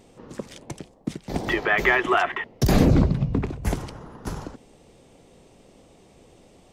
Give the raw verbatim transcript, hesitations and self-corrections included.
Two bad guys left.